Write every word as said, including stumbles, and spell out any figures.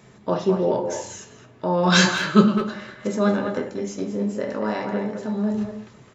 or he walks or there's one of the thirtieth reasons that why I don't like someone